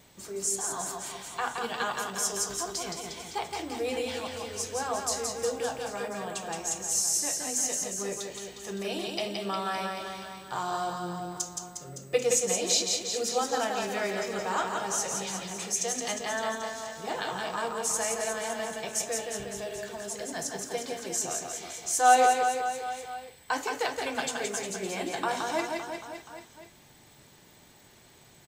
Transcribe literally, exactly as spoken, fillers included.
for yourself, out, you know, out from the source of content, that can really help you as well to build up your own knowledge base. It's certainly, certainly worked for me in my um, biggest niche. It was one that I knew very little about, but I certainly had an interest in, and now, yeah, I, I would say that I am an expert in inverted commas in this, authentically so. So, I think that pretty much brings me to the end. I hope